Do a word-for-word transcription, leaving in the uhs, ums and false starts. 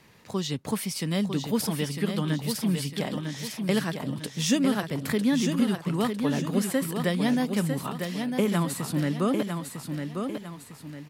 Projet professionnel de grosse envergure dans l'industrie musicale. Elle raconte « Je me rappelle très bien des bruits de couloir pour la grossesse d'Aya Nakamura. Elle a lancé son album.